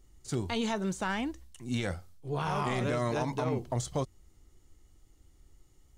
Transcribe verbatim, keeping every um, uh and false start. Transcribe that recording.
too. And you have them signed? Yeah. Wow. And um, that's, that's I'm, I'm, I'm supposed.